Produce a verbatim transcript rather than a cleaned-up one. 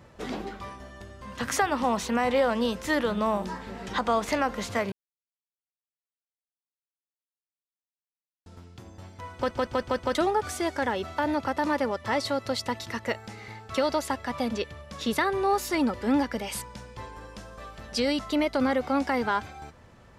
たくさんの本をしまえるように通路の幅を狭くしたり、小学生から一般の方までを対象とした企画、郷土作家展示飛山農水の文学です。じゅういっきめとなる今回は